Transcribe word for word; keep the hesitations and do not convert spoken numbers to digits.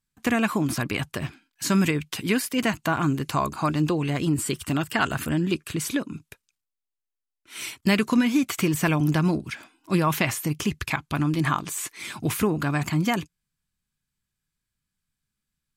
Ett relationsarbete som Rut just i detta andetag har den dåliga insikten att kalla för en lycklig slump. När du kommer hit till Salong d'Amour och jag fäster klippkappan om din hals och frågar vad jag kan hjälpa